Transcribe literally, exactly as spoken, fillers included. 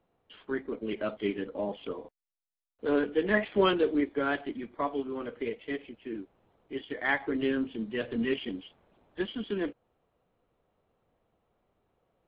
frequently updated also. Uh, the next one that we've got that you probably want to pay attention to is the acronyms and definitions. This is an